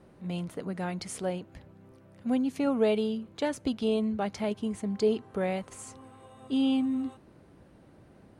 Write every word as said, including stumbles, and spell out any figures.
means that we're going to sleep. And when you feel ready, just begin by taking some deep breaths in